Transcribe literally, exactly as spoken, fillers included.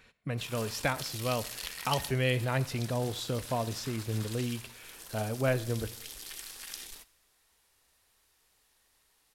mention all his stats as well. Alfie May, nineteen goals so far this season in the league. Uh, where's number